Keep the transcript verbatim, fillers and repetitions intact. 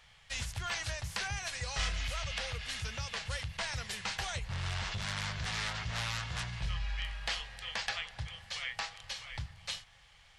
Scream insanity, or if you ever go to breathe another great fan of me, break. Some people don't like the way.